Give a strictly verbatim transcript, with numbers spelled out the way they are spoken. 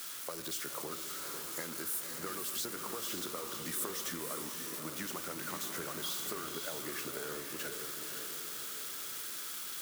by the district court. And if there are no specific questions about the first two, I would use my time to concentrate on his third allegation of error, which I